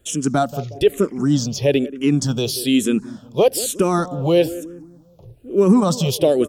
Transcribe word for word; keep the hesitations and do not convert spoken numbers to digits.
questions about for different reasons heading into this season. Let's start with, well, who else do you start with?